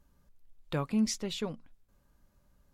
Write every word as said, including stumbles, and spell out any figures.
Dockingstation